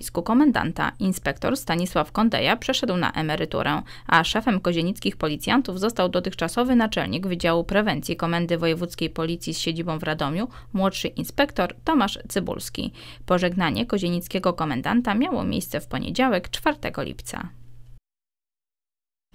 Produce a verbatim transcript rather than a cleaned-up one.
stanowisku komendanta. Inspektor Stanisław Kondeja przeszedł na emeryturę, a szefem kozienickich policjantów został dotychczasowy naczelnik Wydziału Prewencji Komendy Wojewódzkiej Policji z siedzibą w Radomiu, młodszy inspektor Tomasz Cybulski. Pożegnanie kozienickiego komendanta miało miejsce w poniedziałek, czwartego lipca.